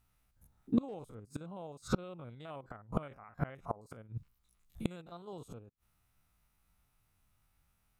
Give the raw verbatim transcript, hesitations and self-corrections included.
落水之后，车门要赶快打开逃生，因为当落水